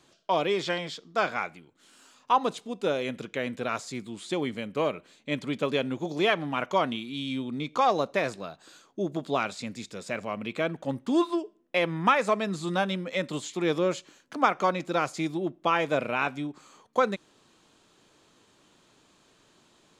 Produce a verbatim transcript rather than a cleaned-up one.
Origens da rádio. Há uma disputa entre quem terá sido o seu inventor, entre o italiano Guglielmo Marconi e o Nikola Tesla. O popular cientista servo-americano, contudo, é mais ou menos unânime entre os historiadores que Marconi terá sido o pai da rádio, quando